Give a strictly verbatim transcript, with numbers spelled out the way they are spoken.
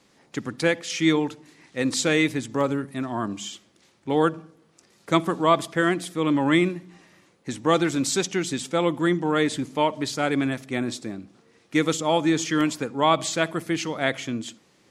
to protect, shield, and save his brother in arms. Lord, comfort Rob's parents, Phil and Maureen, his brothers and sisters, his fellow Green Berets who fought beside him in Afghanistan. Give us all the assurance that Rob's sacrificial actions